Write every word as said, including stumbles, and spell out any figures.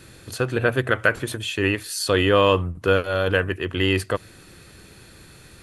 المسلسلات اللي فيها فكرة بتاعت يوسف الشريف، الصياد، آه، لعبة إبليس،